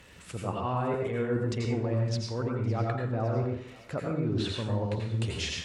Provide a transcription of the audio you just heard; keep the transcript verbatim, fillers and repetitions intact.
For the high air of the tablelands bordering the Yakima Valley, cut my news from our location.